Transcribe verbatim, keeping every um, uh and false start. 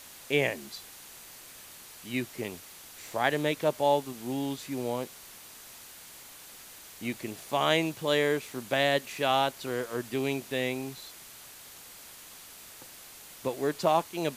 And you can try to make up all the rules you want. You can fine players for bad shots or, or doing things. But we're talking